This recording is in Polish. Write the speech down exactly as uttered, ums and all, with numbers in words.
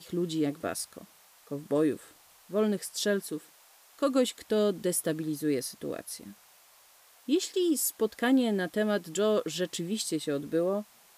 ludzi jak Vasco, kowbojów, wolnych strzelców, kogoś, kto destabilizuje sytuację. Jeśli spotkanie na temat Joe rzeczywiście się odbyło,